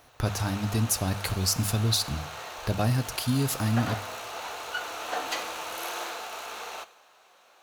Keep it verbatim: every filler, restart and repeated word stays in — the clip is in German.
Partei mit den zweitgrößten Verlusten. Dabei hat Kiew eine